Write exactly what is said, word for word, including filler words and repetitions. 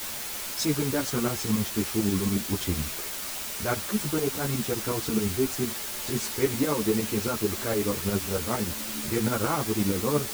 Se gândea să lase meșteșugul unui ucenic. Dar câți băietani încercau să-l învețe, se speriau de nechezatul cailor năzdrăvani, de năravurile lor